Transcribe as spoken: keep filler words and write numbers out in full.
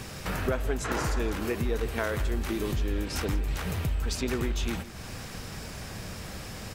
References to Lydia, the character in Beetlejuice, and Christina Ricci.